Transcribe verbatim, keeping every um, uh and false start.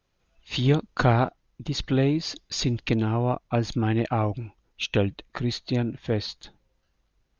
vier K-Displays sind genauer als meine Augen, stellt Christian fest.